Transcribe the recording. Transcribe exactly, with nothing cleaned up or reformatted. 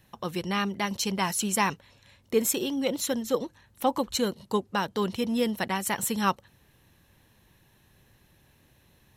ở Việt Nam đang trên đà suy giảm. Tiến sĩ Nguyễn Xuân Dũng, Phó Cục trưởng Cục Bảo tồn Thiên nhiên và Đa dạng sinh học,